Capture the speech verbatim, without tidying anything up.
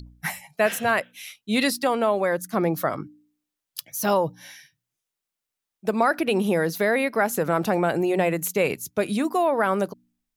That's not, you just don't know where it's coming from. So the marketing here is very aggressive, and I'm talking about in the United States, but you go around the